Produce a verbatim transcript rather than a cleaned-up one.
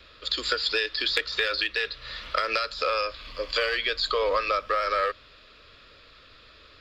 two fifty, two sixty as we did, and that's a, a very good score on that, Brian.